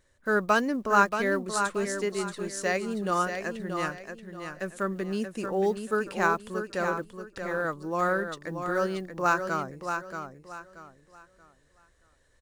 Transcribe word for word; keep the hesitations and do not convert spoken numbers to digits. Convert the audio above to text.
Her abundant black hair was twisted into a sagging knot at her neck, and from beneath the old fur cap looked out a pair of large and brilliant black eyes.